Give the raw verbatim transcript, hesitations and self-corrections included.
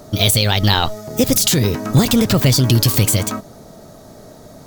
essay right now. If it's true, what can the profession do to fix it?